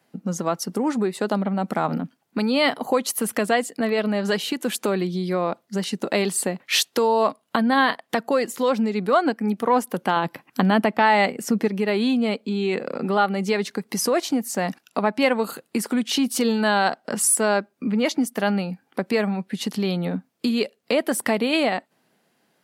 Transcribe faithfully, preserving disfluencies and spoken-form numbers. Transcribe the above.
называться дружбой, и все там равноправно. Мне хочется сказать, наверное, в защиту, что ли, ее, в защиту Эльсы, что она такой сложный ребенок не просто так. Она такая супергероиня и главная девочка в песочнице. Во-первых, исключительно с внешней стороны, по первому впечатлению. И это скорее